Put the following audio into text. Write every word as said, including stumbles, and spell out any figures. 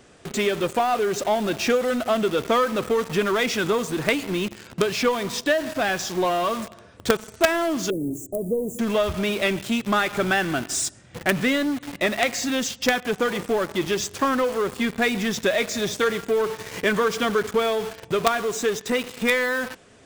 of the fathers on the children unto the third and the fourth generation of those that hate me, but showing steadfast love to thousands of those who love me and keep my commandments. And then in Exodus chapter thirty-four, if you just turn over a few pages to Exodus thirty-four in verse number twelve, the Bible says, take care